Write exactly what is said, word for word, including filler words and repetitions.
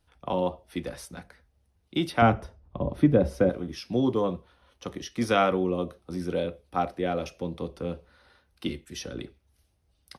a Fidesznek. Így hát a Fidesz szervilis módon csak és kizárólag az Izrael párti álláspontot képviseli.